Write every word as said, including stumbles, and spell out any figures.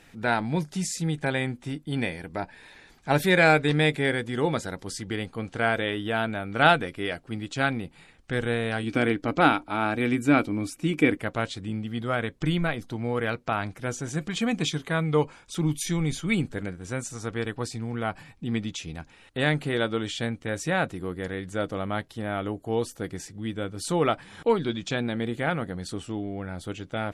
da moltissimi talenti in erba. Alla Fiera dei Maker di Roma sarà possibile incontrare Jan Andrade, che a quindici anni, per aiutare il papà, ha realizzato uno sticker capace di individuare prima il tumore al pancreas, semplicemente cercando soluzioni su internet, senza sapere quasi nulla di medicina. E anche l'adolescente asiatico che ha realizzato la macchina low cost che si guida da sola, o il dodicenne americano che ha messo su una società